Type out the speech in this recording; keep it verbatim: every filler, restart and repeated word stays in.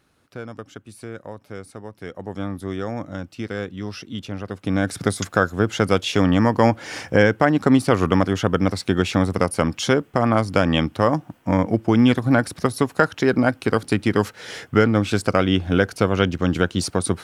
Te nowe przepisy od soboty obowiązują. Tiry już i ciężarówki na ekspresówkach wyprzedzać się nie mogą. Panie komisarzu, do Mariusza Bednarskiego się zwracam. Czy pana zdaniem to upłynie ruch na ekspresówkach, czy jednak kierowcy tirów będą się starali lekceważyć bądź w jakiś sposób